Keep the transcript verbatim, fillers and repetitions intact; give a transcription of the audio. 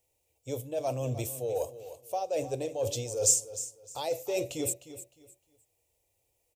you've never known before. Father, in the name of Jesus, I thank you